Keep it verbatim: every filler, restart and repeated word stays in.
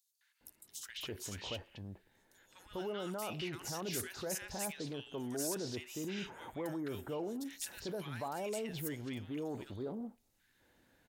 Christian questioned. But will it not be counted as trespass against the Lord of the city where we are going, to thus violate his revealed will?